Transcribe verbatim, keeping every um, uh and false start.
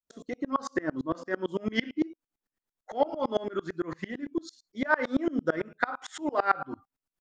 o que, que nós temos? Nós temos um M I P com monômeros hidrofílicos e ainda encapsulado